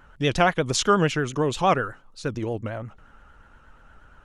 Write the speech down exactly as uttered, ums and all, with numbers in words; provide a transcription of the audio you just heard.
"The attack of the skirmishers grows hotter," said the old man.